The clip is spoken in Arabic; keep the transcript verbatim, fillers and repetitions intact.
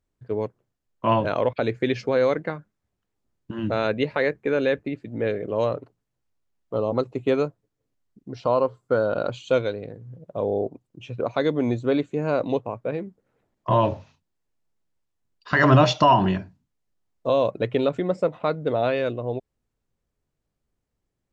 برضه. يعني اه. اروح الف لي شويه وارجع. امم. فدي حاجات كده اللي هي بتيجي في دماغي، اللي هو ما لو عملت كده مش هعرف آه، اشتغل يعني، او مش هتبقى حاجه بالنسبه لي فيها متعه، فاهم؟ اه، حاجة ملهاش طعم يعني. اه، لكن لو في مثلا حد معايا اللي هو